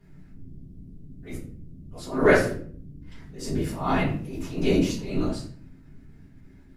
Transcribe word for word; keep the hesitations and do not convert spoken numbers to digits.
Also arrested. This would be fine. eighteen gauge stainless.